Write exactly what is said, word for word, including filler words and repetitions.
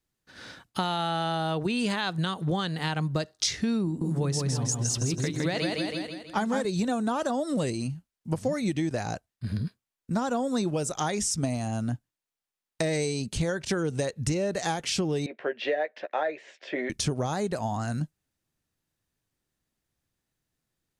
Uh, we have not one, Adam, but two voicemails this week. Are you ready? ready? I'm ready. You know, not only, before you do that, mm-hmm. not only was Iceman a character that did actually project ice to, to ride on,